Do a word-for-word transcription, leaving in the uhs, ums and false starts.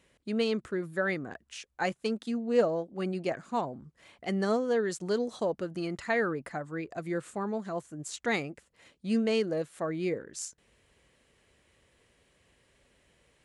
You may improve very much. I think you will when you get home. And though there is little hope of the entire recovery of your former health and strength, you may live for years.